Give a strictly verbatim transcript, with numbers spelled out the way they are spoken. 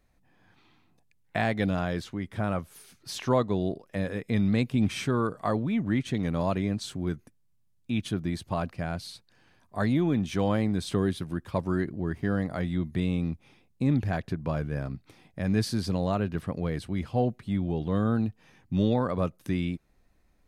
agonize, we kind of struggle in making sure, are we reaching an audience with each of these podcasts? Are you enjoying the stories of recovery we're hearing? Are you being impacted by them? And this is in a lot of different ways. We hope you will learn more about the